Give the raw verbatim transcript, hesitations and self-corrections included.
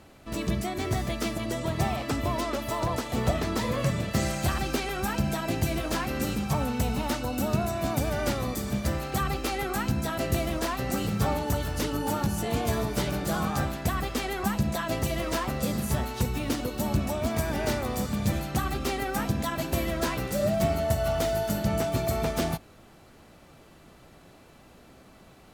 Keep pretending that they can't see that we're heading for a fall. Gotta get it right, gotta get it right. We only have one world. Gotta get it right, gotta get it right. We owe it to ourselves and God. Gotta get it right, gotta get it right. It's such a beautiful world. Gotta get it right, gotta get it right.